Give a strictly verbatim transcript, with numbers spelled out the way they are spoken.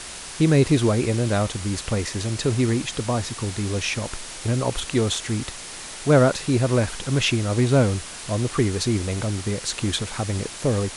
He made his way in and out of these places until he reached a bicycle dealer's shop in an obscure street, whereat he had left a machine of his own on the previous evening under the excuse of having it thoroughly